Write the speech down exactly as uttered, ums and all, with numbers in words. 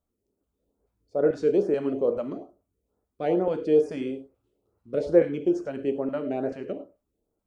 సరడ్ series ఏమనుకోవద్దమ్మా. పైన వచ్చేసి brush దగ్గర నిపిల్స్ కనిపించకుండా మేనేజ్ చేయడం